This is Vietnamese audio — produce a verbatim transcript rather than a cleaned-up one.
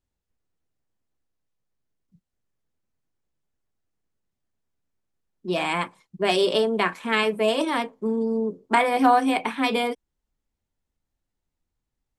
Dạ, vậy em đặt hai vé ha, ừm, ba đê thôi, hay hai đê?